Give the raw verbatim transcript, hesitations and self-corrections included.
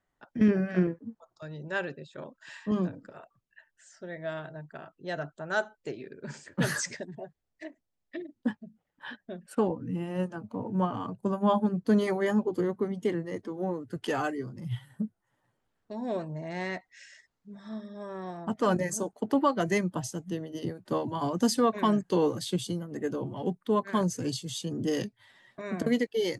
うんなんか、うん。ほんとになるでしょ。うん。なんか、それがなんか嫌だったなっていう感じかな。そうね、なんか、まあ、子供はほんとに親のことよく見てるねと思う時はあるよね。そうね。まあ、あとはね、どうそう、言葉が伝播したっていう意味で言うと、まあ、私はうん、関東出身なんだけど、まあ、夫はうん、関西出身で、うん、時々